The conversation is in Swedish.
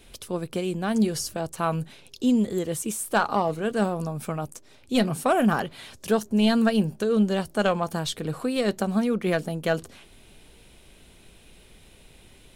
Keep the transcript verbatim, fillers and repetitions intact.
två veckor innan, just för att han in i det sista avrådde honom från att genomföra den här. Drottningen var inte underrättad om att det här skulle ske, utan han gjorde helt enkelt